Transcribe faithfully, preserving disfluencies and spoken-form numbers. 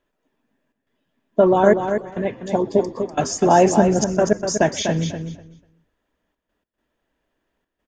The large Germanic Celtic cross lies in the southern section.